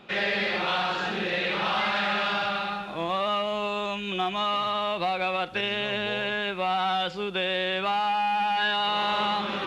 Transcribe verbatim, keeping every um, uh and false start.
ओम नमो भगवते वासुदेवाय।